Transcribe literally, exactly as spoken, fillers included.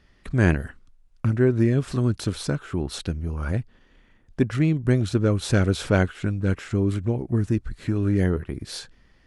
Commander, under the influence of sexual stimuli, the dream brings about satisfaction that shows noteworthy peculiarities.